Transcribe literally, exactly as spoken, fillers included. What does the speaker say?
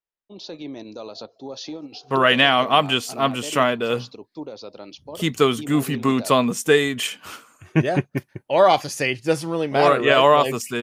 But right now, I'm just I'm just trying to keep those goofy boots on the stage. Yeah, or off the stage. Doesn't really matter. Or, yeah, right? or like, off the stage.